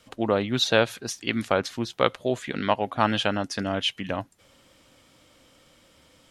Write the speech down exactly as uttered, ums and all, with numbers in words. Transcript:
Bruder Youssef ist ebenfalls Fußballprofi und marokkanischer Nationalspieler.